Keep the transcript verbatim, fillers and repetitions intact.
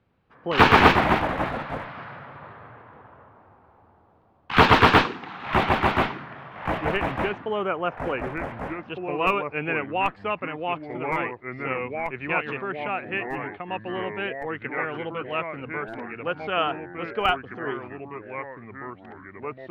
Play. You're hitting just below that left plate. You're hitting just, just below, below it, and then it walks up and it walks to the right. So if you want your first shot hit, you can come up a little bit, or you can bear a little bit left in the burst. Let's uh, let's go out to three. A little bit left in the burst. Let's.